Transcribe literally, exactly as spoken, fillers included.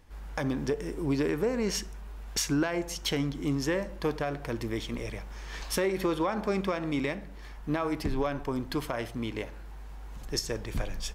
I mean, the, with a very slight change in the total cultivation area. Say it was one point one million, now it is one point two five million. That's the difference.